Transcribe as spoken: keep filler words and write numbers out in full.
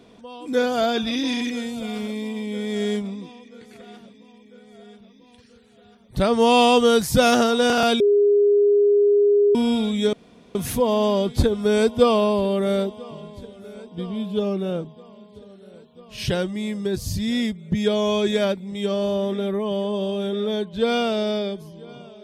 عليم تمام سهل علی فاطمه دارد. بیبی جانم شمیم سیب بیاید میان راه نجف